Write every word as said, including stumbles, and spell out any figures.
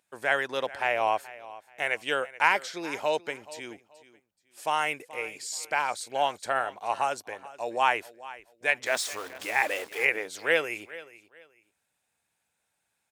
for very little payoff. And if you're actually hoping to find a spouse long-term, a husband, a wife, then just forget it. It is really